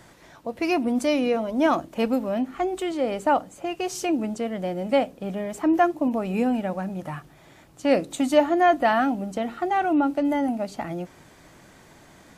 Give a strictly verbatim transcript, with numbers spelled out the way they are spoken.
어픽의 문제 유형은요, 대부분 한 주제에서 세 개씩 문제를 내는데 이를 삼 단 콤보 유형이라고 합니다. 즉, 주제 하나당 문제를 하나로만 끝나는 것이 아니고